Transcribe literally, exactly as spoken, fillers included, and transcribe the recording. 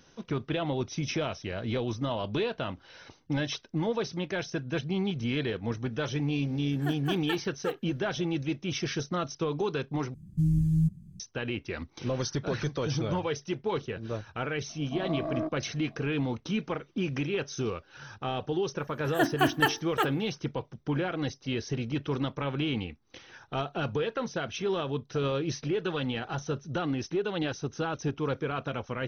Вот прямо вот сейчас я, я узнал об этом. Значит, новость, мне кажется, это даже не неделя, может быть, даже не, не, не, не месяца, и даже не две тысячи шестнадцатого года, это может быть столетия. Новость эпохи, точно. Новость эпохи. Да. Россияне предпочли Крыму Кипр и Грецию. А полуостров оказался лишь на четвертом месте по популярности среди турнаправлений. А об этом сообщило вот исследование, асоци... данные исследования Ассоциации туроператоров России.